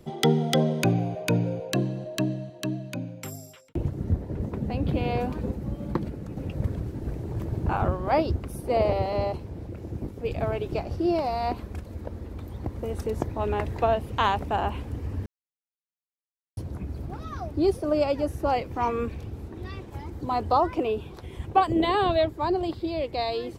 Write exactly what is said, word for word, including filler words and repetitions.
Thank you. Alright, so we already got here. This is for my first ever. Usually I just saw it from my balcony, but now we're finally here, guys.